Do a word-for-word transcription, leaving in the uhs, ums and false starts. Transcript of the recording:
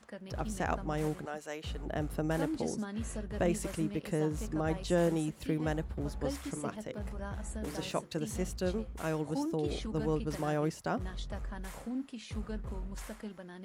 I've set up my organisation um, for menopause, basically because my journey through menopause was traumatic. It was a shock to the system. I always thought the world was my oyster.